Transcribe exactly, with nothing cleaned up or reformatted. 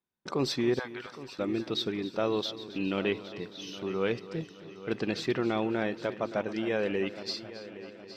Él considera que los fundamentos orientados noreste-suroeste pertenecieron a una etapa tardía del edificio.